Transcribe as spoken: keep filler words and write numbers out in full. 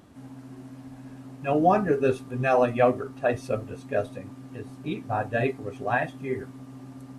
No wonder this vanilla yogurt tastes so disgusting. Its eat-by date was last year.